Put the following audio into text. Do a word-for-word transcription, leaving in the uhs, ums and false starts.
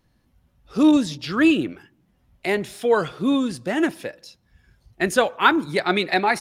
whose dream and for whose benefit? And so I'm, yeah, I mean, am I